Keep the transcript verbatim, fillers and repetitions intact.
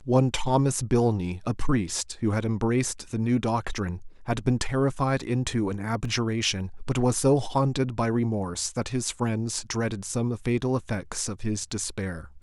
One Thomas Bilney, a priest who had embraced the new doctrine, had been terrified into an abjuration, but was so haunted by remorse that his friends dreaded some fatal effects of his despair.